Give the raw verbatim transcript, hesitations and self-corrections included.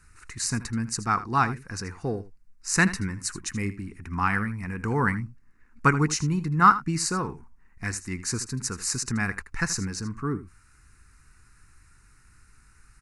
to sentiments about life as a whole, sentiments which may be admiring and adoring, but which need not be so, as the existence of systematic pessimism proves.